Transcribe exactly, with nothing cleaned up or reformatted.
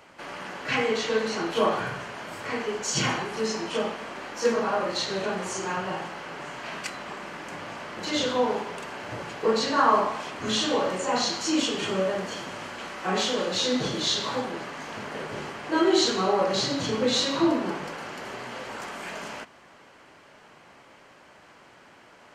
看见车就想撞，看见墙就想撞，最后把我的车撞得稀巴烂。这时候，我知道不是我的驾驶技术出了问题，而是我的身体失控了。那为什么我的身体会失控呢？